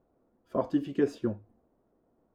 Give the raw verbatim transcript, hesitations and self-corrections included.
Fortification